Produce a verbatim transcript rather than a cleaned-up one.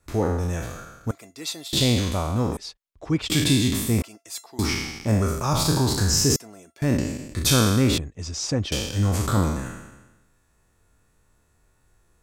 important than ever. When conditions change without notice, quick strategic thinking is crucial, and with obstacles consistently impending, determination is essential in overcoming them.